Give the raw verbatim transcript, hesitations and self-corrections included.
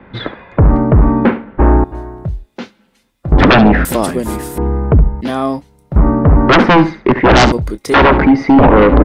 twenty-five. Now, this is if you have a potato P C or